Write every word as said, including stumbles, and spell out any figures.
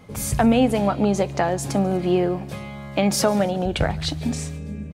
It's amazing what music does to move you in so many new directions.